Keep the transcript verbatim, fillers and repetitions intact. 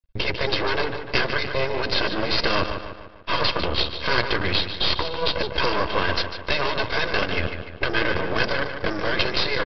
Keep things running, everything would suddenly stop. Hospitals, factories, schools, and power plants, they all depend on you. No matter the weather, emergency, or